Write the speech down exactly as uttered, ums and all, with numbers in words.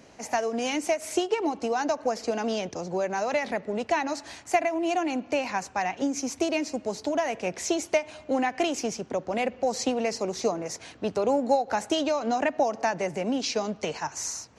estadounidense sigue motivando cuestionamientos. Gobernadores republicanos se reunieron en Texas para insistir en su postura de que existe una crisis y proponer posibles soluciones. Víctor Hugo Castillo nos reporta desde Mission, Texas.